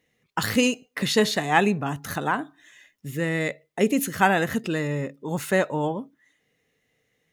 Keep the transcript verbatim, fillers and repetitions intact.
הכי קשה שהיה לי בהתחלה, זה הייתי צריכה ללכת לרופא אור,